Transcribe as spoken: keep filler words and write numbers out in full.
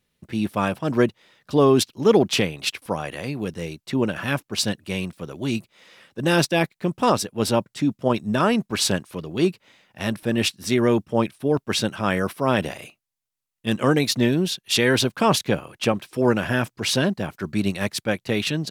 P five hundred closed little changed Friday with a two point five percent gain for the week. The Nasdaq Composite was up two point nine percent for the week and finished zero point four percent higher Friday. In earnings news, shares of Costco jumped four point five percent after beating expectations